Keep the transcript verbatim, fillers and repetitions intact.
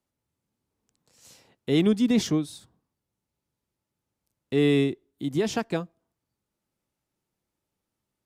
Et il nous dit des choses. Et il dit à chacun,